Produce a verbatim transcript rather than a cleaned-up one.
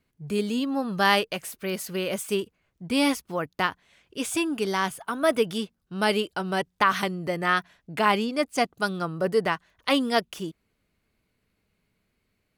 Delhi Mumbai expressway ꯑꯁꯤ ꯗꯦꯁꯕꯣꯔꯗꯇ ꯏꯁꯤꯡ ꯒꯤꯂꯥꯁ ꯑꯃꯗꯒꯤ ꯃꯔꯤꯛ ꯑꯃ ꯇꯥꯍꯟꯗꯅ ꯒꯥꯔꯤꯅ ꯆꯠꯄ ꯉꯝꯕꯗꯨꯗ ꯑꯩ ꯉꯛꯈꯤ꯫